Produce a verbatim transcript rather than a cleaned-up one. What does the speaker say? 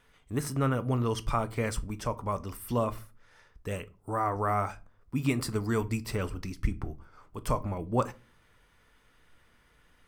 And this is none of one of those podcasts where we talk about the fluff, that rah-rah. We get into the real details with these people. We're talking about what